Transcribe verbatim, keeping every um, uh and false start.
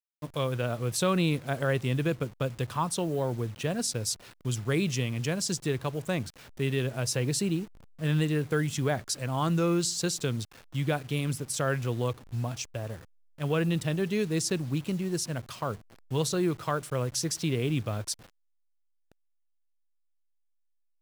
with, uh, with Sony uh, right at the end of it, but but the console war with Genesis was raging, and Genesis did a couple things. They did a Sega C D, and then they did a thirty-two X, and on those systems, you got games that started to look much better. And what did Nintendo do? They said, we can do this in a cart. We'll sell you a cart for like sixty to eighty bucks.